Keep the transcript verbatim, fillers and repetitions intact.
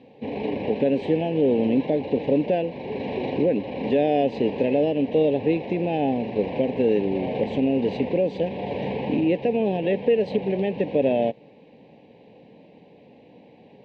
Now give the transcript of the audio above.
ocasionando un impacto frontal. Y bueno, ya se trasladaron todas las víctimas por parte del personal de Ciprosa y estamos a la espera simplemente para